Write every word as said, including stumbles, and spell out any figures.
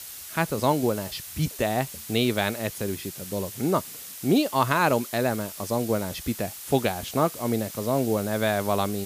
Hát az angolnás pite néven egyszerűsített dolog. Na, mi a három eleme az angolnás pite fogásnak, aminek az angol neve valami